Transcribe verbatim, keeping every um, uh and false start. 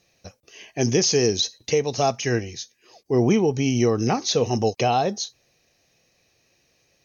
And this is Tabletop Journeys, where we will be your not-so-humble guides